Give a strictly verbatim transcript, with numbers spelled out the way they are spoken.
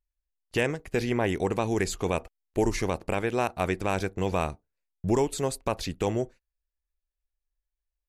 Těm, kteří mají odvahu riskovat, porušovat pravidla a vytvářet nová. Budoucnost patří tomu,